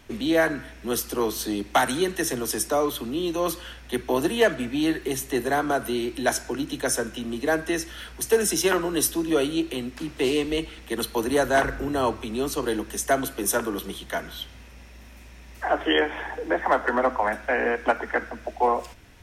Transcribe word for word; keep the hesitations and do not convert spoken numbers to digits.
envían nuestros eh, parientes en los Estados Unidos que podrían vivir este drama de las políticas antiinmigrantes. Ustedes hicieron un estudio ahí en I P M que nos podría dar una opinión sobre lo que estamos pensando los mexicanos. Así es. Déjame primero comentar, eh, platicarte un poco